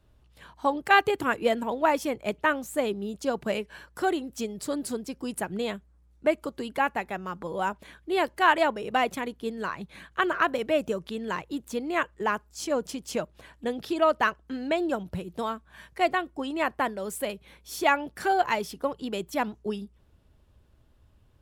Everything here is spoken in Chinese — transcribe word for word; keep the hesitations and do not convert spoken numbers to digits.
逢甲得团远红外线会当洗棉石皮，可能仅剩剩即几十领。要搁追加大概嘛无啊！你若教了袂歹，请你紧来。啊，若还袂买着紧来，伊一领六尺七尺，两 K G 重，毋免用皮单，佮会当规领等落洗。上可爱是讲伊袂占位。